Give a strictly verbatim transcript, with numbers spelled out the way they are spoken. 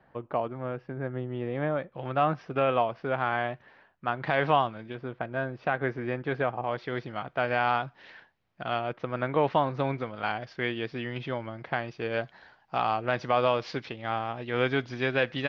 我搞这么神神秘秘的，因为我们当时的老师还蛮开放的，就是反正下课时间就是要好好休息嘛，大家呃怎么能够放松怎么来，所以也是允许我们看一些啊、乱七八糟的视频啊，有的就直接在 B